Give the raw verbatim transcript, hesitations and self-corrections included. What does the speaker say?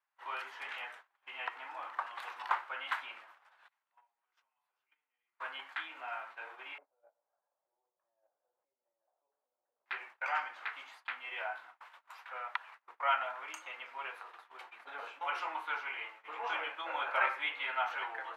такое решение принять не может, оно должно быть понятийным. Понятийно договориться с директорами фактически нереально. Потому что, вы правильно говорите, они борются за свой бизнес. К большому сожалению. Никто не думает о развитии нашей области.